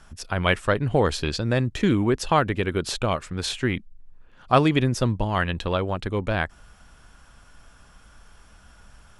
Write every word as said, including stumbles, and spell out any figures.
I might frighten horses, and then, too, it's hard to get a good start from the street. I'll leave it in some barn until I want to go back.